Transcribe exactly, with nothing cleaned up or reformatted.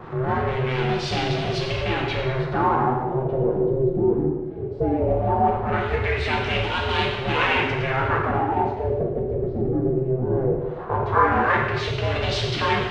I'm trying to support this entire